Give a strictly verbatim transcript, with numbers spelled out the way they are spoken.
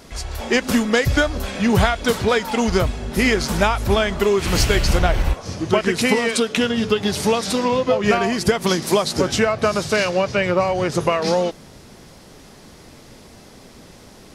If you make them, you have to play through them. He is not playing through his mistakes tonight. You think but he's flustered, Kenny? You think he's flustered a little bit? Oh, yeah, no, he's definitely flustered. But you have to understand, one thing is always about role.